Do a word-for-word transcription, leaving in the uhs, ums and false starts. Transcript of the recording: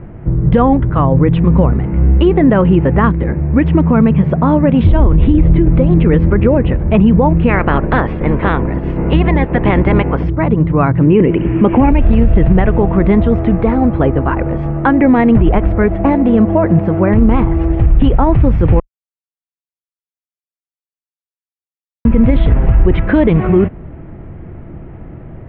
Don't call Rich McCormick. Even though he's a doctor, Rich McCormick has already shown he's too dangerous for Georgia, and he won't care about us in Congress. Even as the pandemic was spreading through our community, McCormick used his medical credentials to downplay the virus, undermining the experts and the importance of wearing masks. He also supports conditions, which could include